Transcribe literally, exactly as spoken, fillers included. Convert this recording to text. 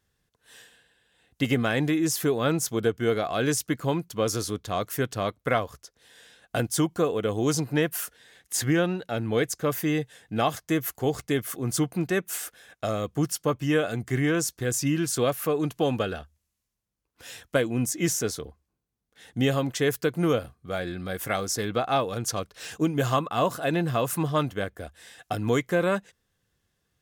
Die Gemeinde ist für uns, wo der Bürger alles bekommt, was er so Tag für Tag braucht. An Zucker oder Hosenknepf, Zwirn, an Malzkaffee, Nachttepf, Kochtepf und Suppentepf, äh, Putzpapier, an Grüß, Persil, Sorfer und Bomberla. Bei uns ist es so. Wir haben Geschäfte nur, weil meine Frau selber auch eins hat. Und wir haben auch einen Haufen Handwerker. An Molkerer,